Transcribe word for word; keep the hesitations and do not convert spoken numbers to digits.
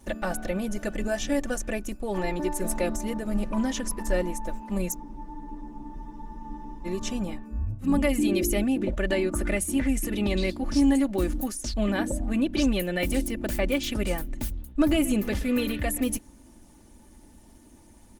Астромедика приглашает вас пройти полное медицинское обследование у наших специалистов. Мы из лечения. В магазине «Вся мебель» продаются красивые современные кухни на любой вкус. У нас вы непременно найдете подходящий вариант. Магазин парфюмерии и косметики